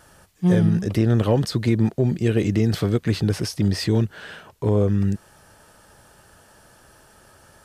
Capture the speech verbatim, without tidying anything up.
mhm. ähm, denen Raum zu geben, um ihre Ideen zu verwirklichen. Das ist die Mission. Ähm,